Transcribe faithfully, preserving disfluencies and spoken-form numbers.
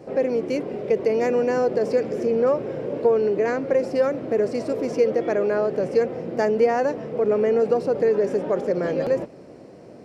Permitir que tengan una dotación, si no con gran presión, pero sí suficiente para una dotación tandeada por lo menos dos o tres veces por semana.